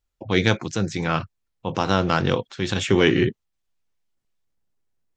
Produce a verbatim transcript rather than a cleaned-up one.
我应该不正经啊，我把她的男友推下去喂鱼。